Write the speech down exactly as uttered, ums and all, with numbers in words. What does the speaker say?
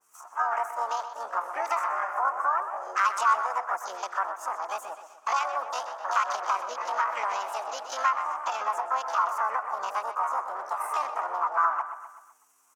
Ahora tiene inconclusas o con hallazgos de posible corrupción. Es decir, realmente Caquetá es víctima, Florencia es víctima, pero no se puede quedar solo en esa situación, tiene que hacer terminar la obra.